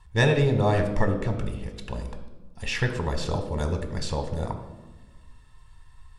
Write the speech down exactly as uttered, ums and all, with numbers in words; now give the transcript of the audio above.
Vanity and I have parted company, he explained. I shrink from myself when I look at myself now.